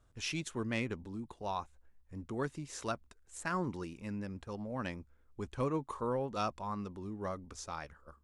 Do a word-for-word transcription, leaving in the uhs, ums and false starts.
The sheets were made of blue cloth, and Dorothy slept soundly in them till morning, with Toto curled up on the blue rug beside her.